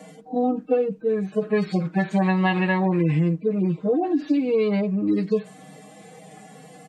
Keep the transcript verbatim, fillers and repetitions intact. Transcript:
junta y que esa persona era buena gente. Le dijo, bueno, sí, entonces,